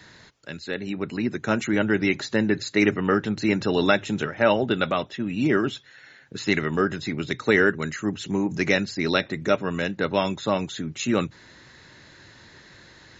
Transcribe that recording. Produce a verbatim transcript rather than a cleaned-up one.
and said he would lead the country under the extended state of emergency until elections are held in about two years. A state of emergency was declared when troops moved against the elected government of Aung San Suu Kyi on